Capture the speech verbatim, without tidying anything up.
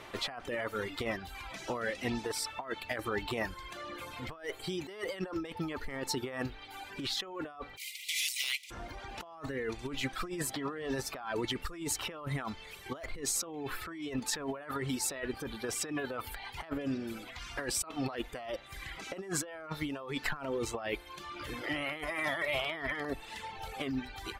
the chapter ever again, or in this arc ever again. But he did end up making an appearance again. He showed up. Father, would you please get rid of this guy? Would you please kill him? Let his soul free into whatever he said, into the descendant of heaven, or something like that. And then Zeref, you know, he kind of was like, and